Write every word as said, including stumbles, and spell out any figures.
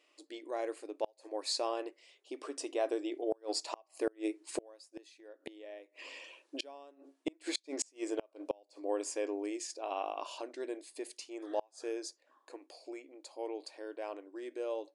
beat writer for the Baltimore Sun. He put together the Orioles top thirty for us this year at B A. John, interesting season up in Baltimore to say the least. Uh, one hundred fifteen losses, complete and total teardown and rebuild.